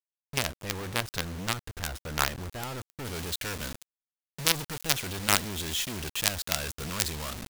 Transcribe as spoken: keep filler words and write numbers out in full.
Yet they were destined not to pass the night without a further disturbance, though the professor did not use his shoe to chastise the noisy ones.